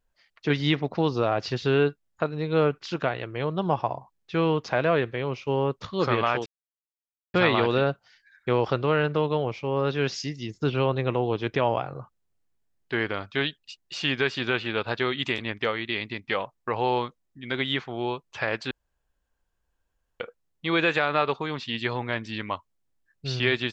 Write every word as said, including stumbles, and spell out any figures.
就衣服裤子啊，其实它的那个质感也没有那么好，就材料也没有说特别出。很垃圾，很对，垃圾。有的有很多人都跟我说，就是洗几次之后那个 logo 就掉完了。对的，就洗洗着洗着洗着，它就一点一点掉，一点一点掉，然后你那个衣服材质，因为在加拿大都会用洗衣机、烘干机嘛，洗衣嗯。机